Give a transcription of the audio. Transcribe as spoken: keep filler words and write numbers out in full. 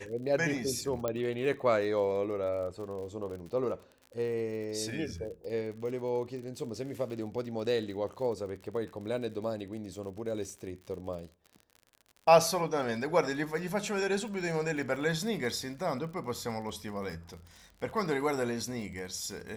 E mi ha detto Benissimo. insomma di venire qua e io allora sono, sono venuto. Allora, eh, Sì, sì. niente, eh, volevo chiedere insomma se mi fa vedere un po' di modelli, qualcosa, perché poi il compleanno è domani, quindi sono pure alle strette ormai. Assolutamente, guardi, gli, fa- gli faccio vedere subito i modelli per le sneakers intanto e poi passiamo allo stivaletto. Per quanto riguarda le sneakers,